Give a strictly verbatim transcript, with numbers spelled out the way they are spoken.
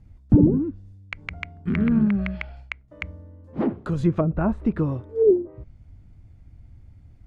Mm. Così fantastico!